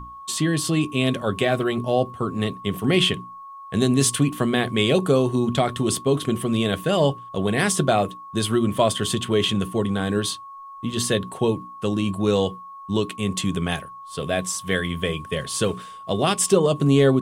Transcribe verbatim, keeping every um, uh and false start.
seriously and are gathering all pertinent information. And then this tweet from Matt Maiocco, who talked to a spokesman from the N F L when asked about this Reuben Foster situation in the 49ers, he just said, quote, the league will look into the matter. So that's very vague there. So a lot still up in the air with